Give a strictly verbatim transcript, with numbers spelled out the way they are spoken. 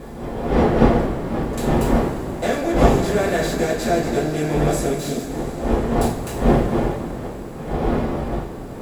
'yan gudun hijira na shiga caji don neman masauki.